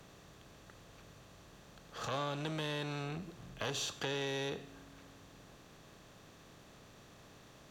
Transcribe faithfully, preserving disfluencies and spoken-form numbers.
خانم عشق